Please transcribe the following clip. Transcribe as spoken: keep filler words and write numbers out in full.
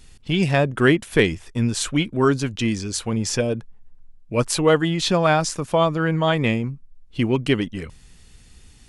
He had great faith in the sweet words of Jesus when he said, "Whatsoever ye shall ask the Father in my name, he will give it you."